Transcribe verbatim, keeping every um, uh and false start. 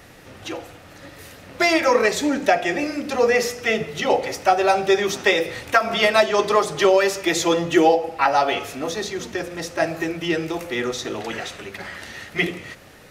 Yo. Pero resulta que dentro de este yo que está delante de usted, también hay otros yoes que son yo a la vez. No sé si usted me está entendiendo, pero se lo voy a explicar. Mire,